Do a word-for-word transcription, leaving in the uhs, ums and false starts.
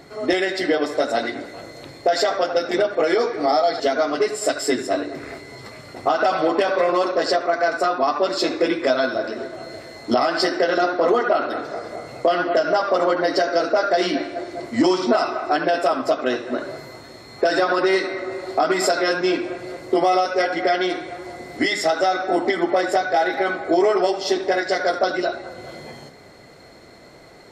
देण्याची व्यवस्था झाली. तशा पद्धतीनं प्रयोग महाराष्ट्र जगामध्ये सक्सेस झाले. आता मोठ्या प्रमाणावर तशा प्रकारचा वापर शेतकरी करायला लागले. लहान शेतकऱ्याला परवडणार नाही, पण त्यांना परवडण्याच्या करता काही योजना आणण्याचा आमचा प्रयत्न आहे. त्याच्यामध्ये आम्ही सगळ्यांनी तुम्हाला त्या ठिकाणी वीस हजार कोटी रुपयाचा कार्यक्रम कोरडवाहू शेतकऱ्याच्या करता दिला.